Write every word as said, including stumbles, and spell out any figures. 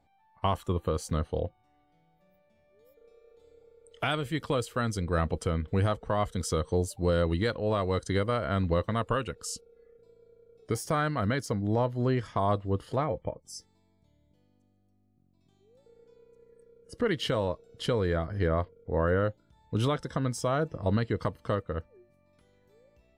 after the first snowfall. I have a few close friends in Grampleton. We have crafting circles where we get all our work together and work on our projects. This time I made some lovely hardwood flower pots. It's pretty chill, chilly out here, Wario. Would you like to come inside? I'll make you a cup of cocoa.